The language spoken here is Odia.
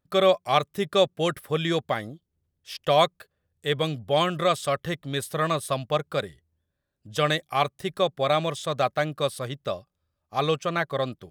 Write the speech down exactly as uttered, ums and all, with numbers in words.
ଙ୍କର ଆର୍ଥିକ ପୋର୍ଟଫୋଲିଓ ପାଇଁ ଷ୍ଟକ୍ ଏବଂ ବଣ୍ଡ୍‌ର ସଠିକ୍ ମିଶ୍ରଣ ସମ୍ପର୍କରେ ଜଣେ ଆର୍ଥିକ ପରାମର୍ଶଦାତାଙ୍କ ସହିତ ଆଲୋଚନା କରନ୍ତୁ ।